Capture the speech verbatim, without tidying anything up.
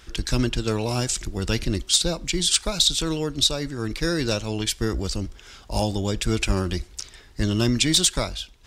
to come into their life to where they can accept Jesus Christ as their Lord and Savior and carry that Holy Spirit with them all the way to eternity. In the name of Jesus Christ.